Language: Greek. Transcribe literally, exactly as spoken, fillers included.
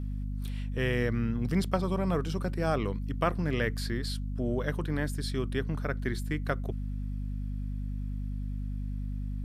Ε, μου δίνεις πάσα τώρα να ρωτήσω κάτι άλλο. Υπάρχουν λέξεις που έχω την αίσθηση ότι έχουν χαρακτηριστεί κακό